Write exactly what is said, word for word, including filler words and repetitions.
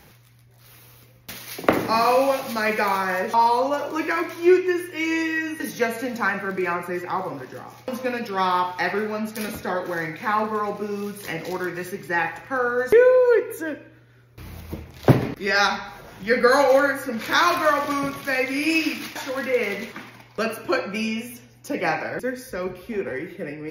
Oh my gosh. Oh, look how cute this is. It's just in time for Beyonce's album to drop. It's gonna drop. Everyone's gonna start wearing cowgirl boots and order this exact purse. Cute. Yeah, your girl ordered some cowgirl boots, baby. Sure did. Let's put these together. They're so cute. Are you kidding me?